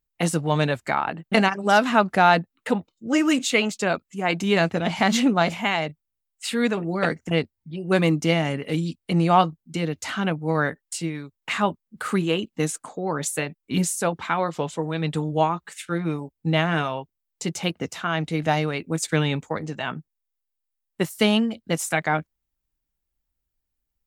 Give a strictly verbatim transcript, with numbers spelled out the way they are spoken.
as a woman of God. And I love how God completely changed up the idea that I had in my head through the work that you women did. And you all did a ton of work to help create this course that is so powerful for women to walk through now, to take the time to evaluate what's really important to them. The thing that stuck out